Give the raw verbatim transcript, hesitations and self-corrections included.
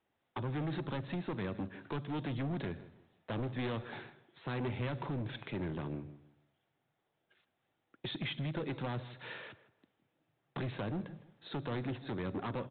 Aber wir müssen präziser werden. Gott wurde Jude, damit wir seine Herkunft kennenlernen. Es ist wieder etwas brisant, so deutlich zu werden, aber